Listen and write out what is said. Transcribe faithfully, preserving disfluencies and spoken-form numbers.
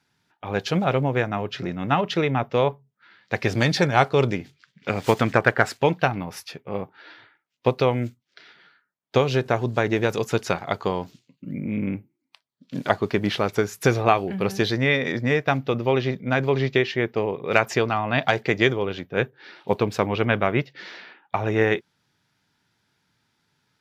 Ale čo ma Rómovia naučili? No naučili ma to, také zmenšené akordy, potom tá taká spontánnosť, potom to, že tá hudba ide viac od srdca, ako, ako keby šla cez, cez hlavu. Mm-hmm. Proste, že nie, nie je tam to dôležité, najdôležitejšie je to racionálne, aj keď je dôležité, o tom sa môžeme baviť, ale je